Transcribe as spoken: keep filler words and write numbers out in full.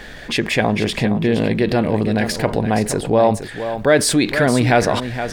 chip challengers can do, uh, get done over the next couple of nights as well. Brad Sweet currently has a